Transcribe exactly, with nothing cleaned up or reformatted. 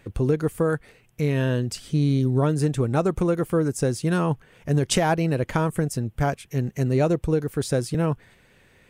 a polygrapher, and he runs into another polygrapher that says, you know, and they're chatting at a conference, and Pat and, and the other polygrapher says, you know,